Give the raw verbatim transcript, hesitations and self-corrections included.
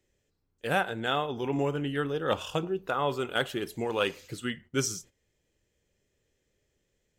Yeah, and now a little more than a year later, a hundred thousand. Actually, it's more like because we this is